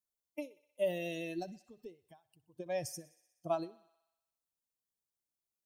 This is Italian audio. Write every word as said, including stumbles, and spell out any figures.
e eh, la discoteca, che poteva essere tra le